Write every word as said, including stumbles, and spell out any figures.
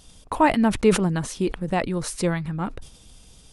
Quite enough devil in us yet without your stirring him up.